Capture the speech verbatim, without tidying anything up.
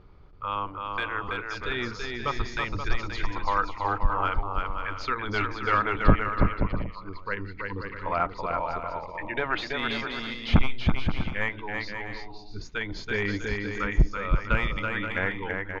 Um, thinner, but it stays, stays about the same distance from the heart the whole time. And certainly there's, there are no differences. This brain doesn't collapse at all. And you never see change angles. This thing stays nice ninety degree angle.